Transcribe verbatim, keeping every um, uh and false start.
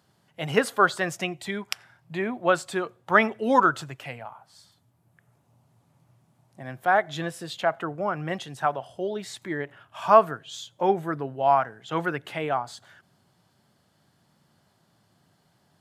And his first instinct to do was to bring order to the chaos. And in fact, Genesis chapter one mentions how the Holy Spirit hovers over the waters, over the chaos.